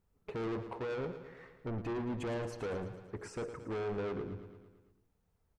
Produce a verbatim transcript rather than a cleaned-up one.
Caleb Clare and Davey Johnstone, except where noted.